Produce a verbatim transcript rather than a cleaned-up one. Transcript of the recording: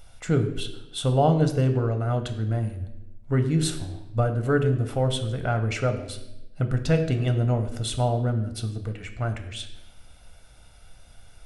Troops, so long as they were allowed to remain, were useful by diverting the force of the Irish rebels and protecting in the north the small remnants of the British planters.